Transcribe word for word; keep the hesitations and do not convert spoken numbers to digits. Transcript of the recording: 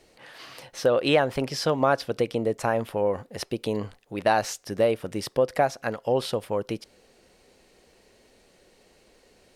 So Ian, thank you so much for taking the time for speaking with us today for this podcast and also for teaching.